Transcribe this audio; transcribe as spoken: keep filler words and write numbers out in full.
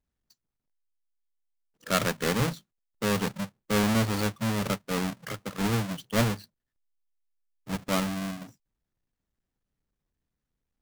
carreteros, podr- podemos hacer como recorri- recorridos virtuales, lo cual